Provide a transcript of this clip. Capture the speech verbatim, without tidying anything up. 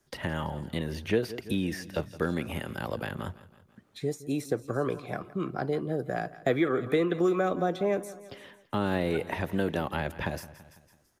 town and is just east of Birmingham, Alabama. Just east of Birmingham. Hmm, I didn't know that. Have you ever been to Blue Mountain by chance? I have no doubt I have passed